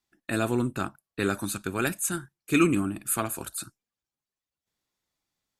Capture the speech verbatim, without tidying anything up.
È la volontà e la consapevolezza che l'unione fa la forza.